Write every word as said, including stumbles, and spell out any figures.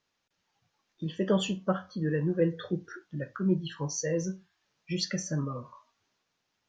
Il fait ensuite partie de la Nouvelle Troupe de la Comédie-Française jusqu'à sa mort.